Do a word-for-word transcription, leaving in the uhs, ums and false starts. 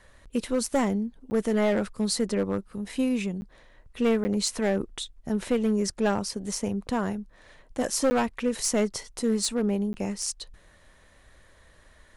It was then, with an air of considerable confusion, clearing his throat and filling his glass at the same time, that Sir Ratcliffe said to his remaining guest,